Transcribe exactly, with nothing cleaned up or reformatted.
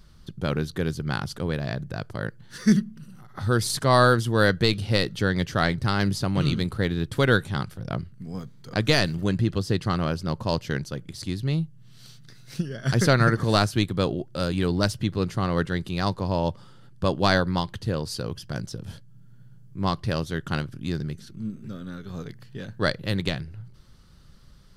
It's about as good as a mask. Oh, wait, I added that part. Her scarves were a big hit during a trying time. Someone mm. even created a Twitter account for them. What? The Again, f- when people say Toronto has no culture, it's like, excuse me? Yeah. I saw an article last week about, uh, you know, less people in Toronto are drinking alcohol, but why are mocktails so expensive? Mocktails are kind of, you know, they make... Non-alcoholic, yeah. Right, and again...